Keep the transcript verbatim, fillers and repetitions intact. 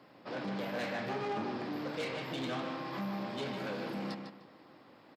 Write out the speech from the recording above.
เราจะแกะอะไรกันประเทศเอฟซีเนาะเยี่ยมเลย